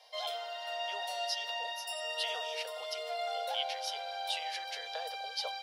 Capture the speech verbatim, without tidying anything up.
一、用无机童子具有一闪不惊、不易置信、蓄势致呆的功效。